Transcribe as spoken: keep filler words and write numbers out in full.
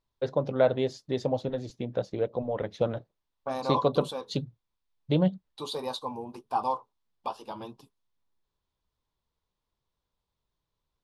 Puedes controlar diez diez emociones distintas y ver cómo reaccionan. Sí, Pero tú, contro- ser- sí, dime. tú serías como un dictador, básicamente.